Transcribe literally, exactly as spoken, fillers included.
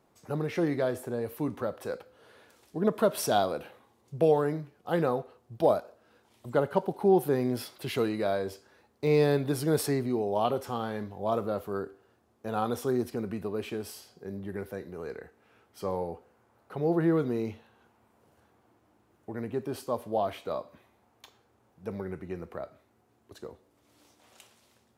And I'm gonna show you guys today a food prep tip. We're gonna prep salad. Boring, I know, but I've got a couple cool things to show you guys, and this is gonna save you a lot of time, a lot of effort, and honestly, it's gonna be delicious, and you're gonna thank me later. So come over here with me. We're gonna get this stuff washed up. Then we're gonna begin the prep. Let's go.